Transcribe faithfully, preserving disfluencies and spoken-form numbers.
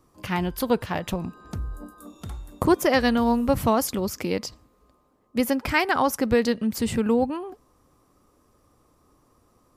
keine Zurückhaltung. Kurze Erinnerung, bevor es losgeht. Wir sind keine ausgebildeten Psychologen.